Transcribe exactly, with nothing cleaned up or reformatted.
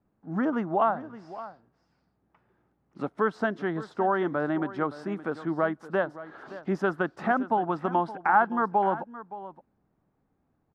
really was. Really was. There's a first century historian by the name of Josephus who writes this. He says, the temple was the most admirable of